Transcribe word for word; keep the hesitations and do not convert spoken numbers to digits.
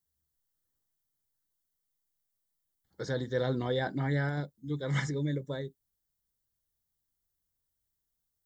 O sea, literal, no había, no había lugar más como me lo pueda ir.